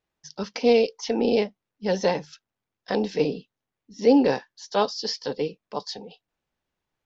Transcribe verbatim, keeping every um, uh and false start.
of K. Timir Yazev and V. Zinger starts to study botany.